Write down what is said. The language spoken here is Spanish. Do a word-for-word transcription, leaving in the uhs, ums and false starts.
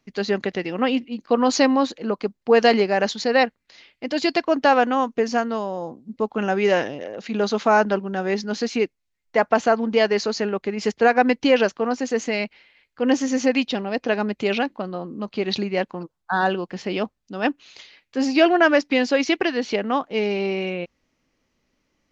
situación que te digo, ¿no? Y, y conocemos lo que pueda llegar a suceder. Entonces yo te contaba, ¿no? Pensando un poco en la vida, eh, filosofando alguna vez, no sé si te ha pasado un día de esos en lo que dices, trágame tierras, ¿conoces ese, conoces ese dicho, ¿no ve? Trágame tierra, cuando no quieres lidiar con algo, qué sé yo, ¿no ve? Entonces yo alguna vez pienso, y siempre decía, ¿no? Eh,